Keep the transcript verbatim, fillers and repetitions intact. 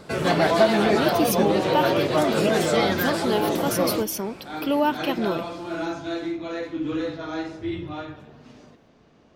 Lotissement Parc Hendrix, vingt-neuf trois cent soixante, Clohars-Carnoët.